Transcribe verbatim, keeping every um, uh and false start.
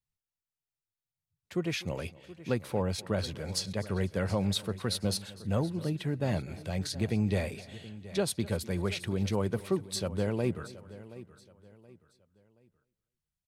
Traditionally, Lake Forest residents decorate their homes for Christmas no later than Thanksgiving Day, just because they wish to enjoy the fruits of their labor.